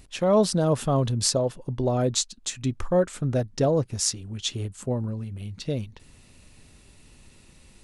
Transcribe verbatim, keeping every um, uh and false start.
Charles now found himself obliged to depart from that delicacy which he had formerly maintained.